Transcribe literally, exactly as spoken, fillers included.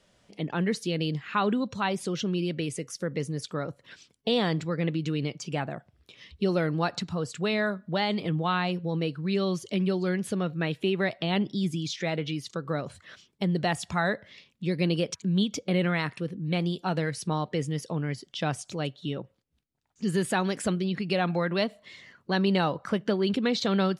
and understanding how to apply social media basics for business growth. And we're going to be doing it together. You'll learn what to post where, when, and why. We'll make reels, and you'll learn some of my favorite and easy strategies for growth. And the best part, you're going to get to meet and interact with many other small business owners just like you. Does this sound like something you could get on board with? Let me know. Click the link in my show notes